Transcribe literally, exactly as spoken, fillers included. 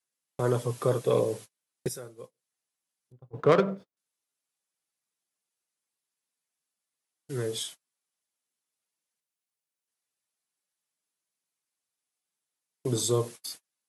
أنا فكرت اه. اسأل بقى. أنت فكرت؟ ماشي. بالظبط.